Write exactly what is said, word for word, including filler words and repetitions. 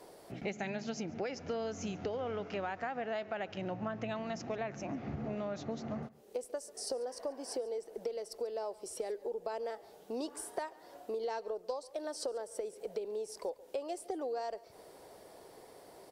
Están nuestros impuestos y todo lo que va acá, ¿verdad? Para que no mantengan una escuela al cien, no es justo. Estas son las condiciones de la Escuela Oficial Urbana Mixta Milagro dos en la zona seis de Misco. En este lugar